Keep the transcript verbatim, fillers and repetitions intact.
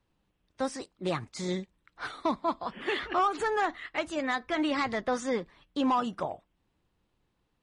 都是两只。哦，真的，而且呢，更厉害的都是一猫一狗。